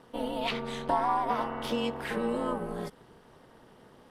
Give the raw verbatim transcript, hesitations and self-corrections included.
but I keep cruising.